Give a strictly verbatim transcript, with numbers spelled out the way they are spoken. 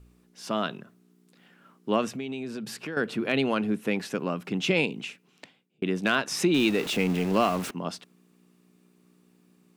Son. Love's meaning is obscure to anyone who thinks that love can change. He does not see that changing love must